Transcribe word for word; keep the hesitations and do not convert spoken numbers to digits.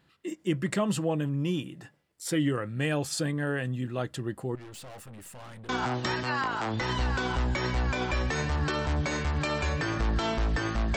it becomes one of need. Say you're a male singer and you like to record yourself and you find